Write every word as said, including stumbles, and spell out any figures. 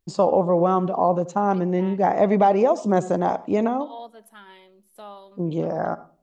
so overwhelmed all the time, and then you got everybody else messing up, you know? All the time. So yeah.